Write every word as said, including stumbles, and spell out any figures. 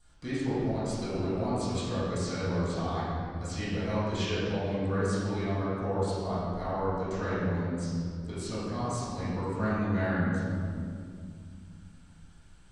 These were points that would once have struck a sailor's eye, as he beheld the ship bowling gracefully on her course by the power of the trade winds that so constantly befriend the mariners.